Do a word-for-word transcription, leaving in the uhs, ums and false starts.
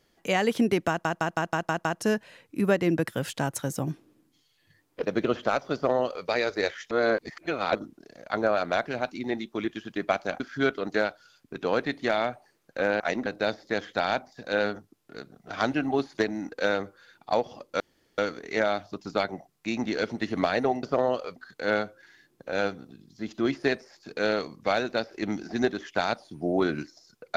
ehrlichen Debatte über den Begriff Staatsräson? Der Begriff Staatsräson war ja sehr schwer. Gerade Angela Merkel hat ihn in die politische Debatte geführt und der bedeutet ja, äh, dass der Staat äh, handeln muss, wenn äh, auch äh, er sozusagen gegen die öffentliche Meinung äh, äh, sich durchsetzt, äh, weil das im Sinne des Staatswohls